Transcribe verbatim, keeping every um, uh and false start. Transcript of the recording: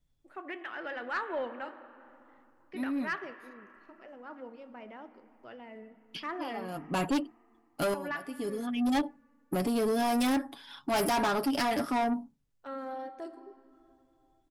Không đến nỗi gọi là quá buồn đâu. Cái đoạn rap thì không phải là quá buồn, nhưng bài đó cũng gọi là khá là, là bà thích ừ, bà thích Hiếu thứ hai nhất. Bà thích Hiếu thứ hai nhất. Ngoài ra bà có thích ai nữa không? Ờ, tôi cũng